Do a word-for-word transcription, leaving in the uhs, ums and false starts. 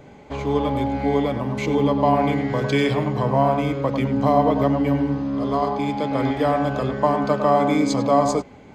शूलनिर्मूलनं शूलपाणिं भजेऽहं भवानीपतिं भावगम्यं ललातीतकल्याणकल्पान्तकारी सदा